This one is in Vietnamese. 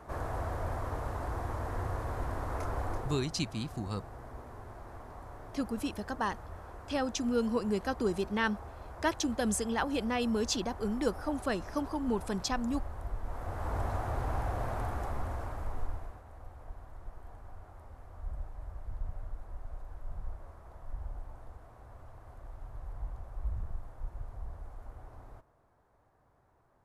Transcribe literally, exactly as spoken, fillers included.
với chi phí phù hợp. Thưa quý vị và các bạn, theo Trung ương Hội Người Cao Tuổi Việt Nam, các trung tâm dưỡng lão hiện nay mới chỉ đáp ứng được không phẩy không không một phần trăm nhu cầu.